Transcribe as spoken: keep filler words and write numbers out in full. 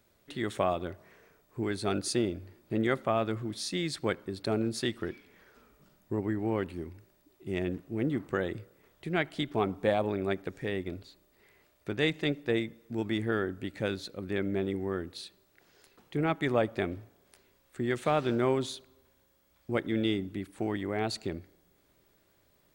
to your Father who is unseen. Then your Father who sees what is done in secret will reward you. And when you pray, do not keep on babbling like the pagans, for they think they will be heard because of their many words. Do not be like them, for your Father knows what you need before you ask him.